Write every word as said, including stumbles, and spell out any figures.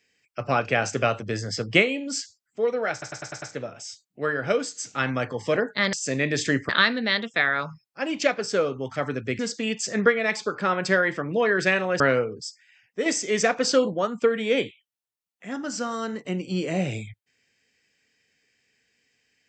a podcast about the business of games for the rest of us. We're your hosts. I'm Michael Footer, and an industry pro- I'm Amanda Farrow. On each episode, we'll cover the business beats and bring an expert commentary from lawyers, analysts, and pros. This is episode one thirty-eight, Amazon and E A.